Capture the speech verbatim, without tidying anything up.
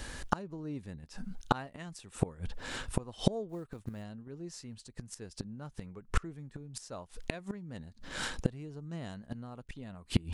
I believe in it. I answer for it, for the whole work of man really seems to consist in nothing but proving to himself every minute that he is a man and not a piano key.